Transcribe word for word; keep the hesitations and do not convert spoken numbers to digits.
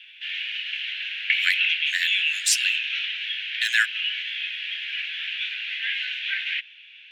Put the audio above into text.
White men mostly. And they're